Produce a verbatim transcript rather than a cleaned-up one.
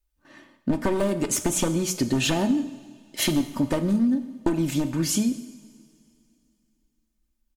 Mes collègues spécialistes de Jeanne, Philippe Contamine, Olivier Bouzy,